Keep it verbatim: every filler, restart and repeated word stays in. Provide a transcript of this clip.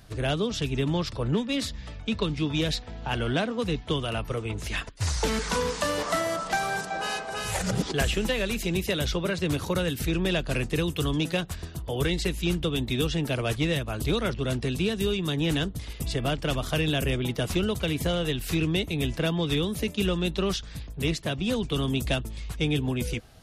Grado, seguiremos con nubes y con lluvias a lo largo de toda la provincia. La Xunta de Galicia inicia las obras de mejora del firme de la carretera autonómica Ourense ciento veintidós en Carballeda de Valdeorras. Durante el día de hoy y mañana se va a trabajar en la rehabilitación localizada del firme en el tramo de once kilómetros de esta vía autonómica en el municipio.